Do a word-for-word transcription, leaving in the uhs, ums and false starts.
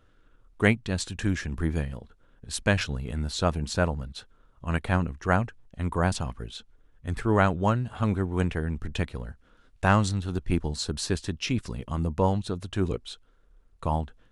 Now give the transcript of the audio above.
Great destitution prevailed, especially in the southern settlements, on account of drought and grasshoppers, and throughout one hunger winter in particular, thousands of the people subsisted chiefly on the bulbs of the tulips, called